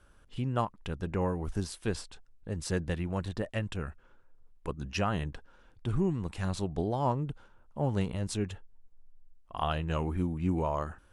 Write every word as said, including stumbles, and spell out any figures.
He knocked at the door with his fist and said that he wanted to enter, but the giant, to whom the castle belonged, only answered, "I know who you are.